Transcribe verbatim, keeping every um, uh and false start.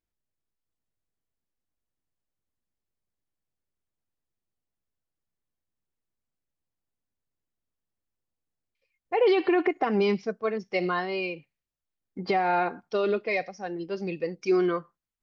Pero yo creo que también fue por el tema de ya todo lo que había pasado en el dos mil veintiuno.